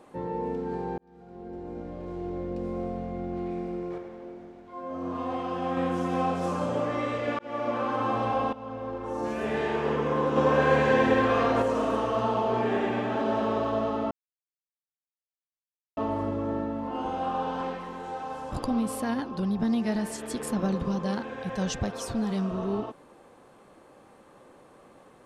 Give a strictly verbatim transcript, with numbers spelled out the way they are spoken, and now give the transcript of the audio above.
Meza Donibane Garazitik zabaldua da eta ospakizunaren buru